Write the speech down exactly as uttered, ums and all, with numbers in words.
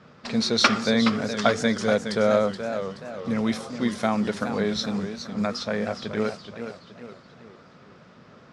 consistent thing. I, th I think that uh, you know we've we've found different ways, and, and that's how you have to do it.